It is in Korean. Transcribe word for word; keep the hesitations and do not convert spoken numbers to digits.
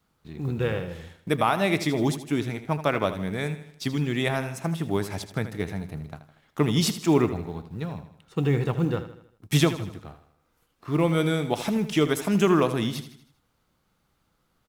네. 근데 만약에 지금 오십조 이상의 평가를 받으면은 지분율이 한 삼십오에서 사십 퍼센트가 예상이 됩니다. 그러면 이십조를 번 거거든요. 손정희 회장 혼자. 비전 펀드가. 그러면은 뭐 한 기업에 삼조를 넣어서 이십